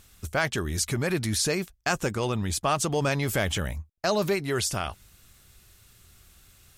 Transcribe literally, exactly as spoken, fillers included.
The factory is committed to safe, ethical, and responsible manufacturing. Elevate your style